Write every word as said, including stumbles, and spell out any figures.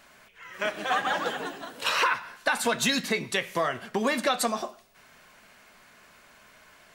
Ha! That's what you think, Dick Byrne. But we've got some...